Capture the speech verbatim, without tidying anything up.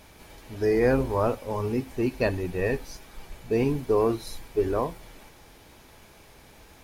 There were only three candidates, being those below.